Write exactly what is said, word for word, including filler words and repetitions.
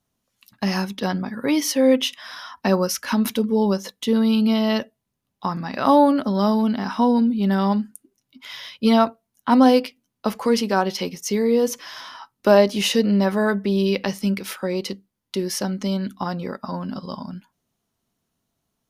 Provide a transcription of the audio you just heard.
I have done my research. I was comfortable with doing it on my own, alone, at home, you know. You know, I'm like, of course you gotta take it serious, but you should never be, I think, afraid to do something on your own alone.